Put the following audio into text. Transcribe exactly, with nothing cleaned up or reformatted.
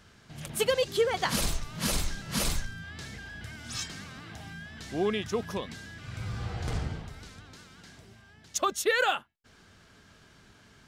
지금이 기회다. 운이 좋군. 처치해라.